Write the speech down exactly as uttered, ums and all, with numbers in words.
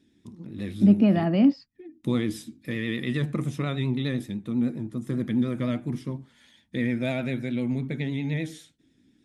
Les, ¿De qué edades? Pues eh, ella es profesora de inglés, entonces, entonces dependiendo de cada curso, eh, da desde los muy pequeñines